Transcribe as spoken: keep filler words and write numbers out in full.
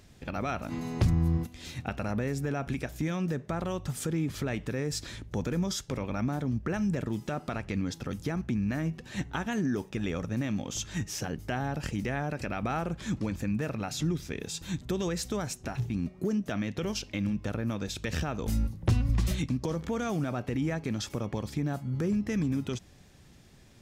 grabar. A través de la aplicación de Parrot Free Fly tres podremos programar un plan de ruta para que nuestro Jumping Knight haga lo que le ordenemos: saltar, girar, grabar o encender las luces. Todo esto hasta cincuenta metros en un terreno despejado. Incorpora una batería que nos proporciona veinte minutos